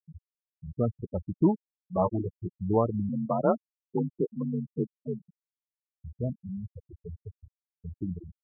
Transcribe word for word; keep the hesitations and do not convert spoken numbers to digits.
Setelah itu baru kita keluar mengembara untuk menuntut ilmu. Dan ini satu proses penting.